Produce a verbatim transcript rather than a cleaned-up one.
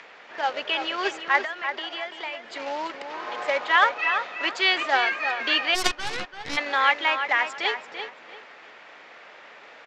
Uh, we can use other materials like jute, et cetera, which is uh, degradable and not like plastic.